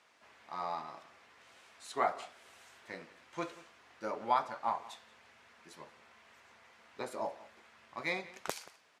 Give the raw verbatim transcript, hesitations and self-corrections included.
uh, scratch can put the water out. This one. That's all. Okay?